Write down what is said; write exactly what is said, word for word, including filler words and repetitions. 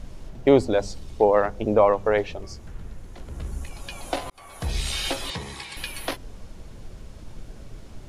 useless for indoor operations.